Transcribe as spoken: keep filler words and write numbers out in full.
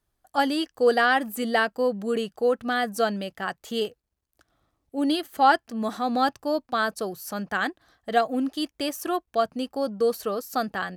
Ali collar जिल्लाको बुडिकोटमा जन्मेका थिए। उनी फथ मुहम्मदको पाँचौँ सन्तान र उनकी तेस्रो पत्नीको दोस्रो सन्तान